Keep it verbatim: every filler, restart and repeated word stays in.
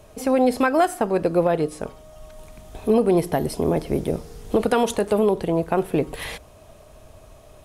Сегодня не смогла с собой договориться, мы бы не стали снимать видео. Ну, потому что это внутренний конфликт.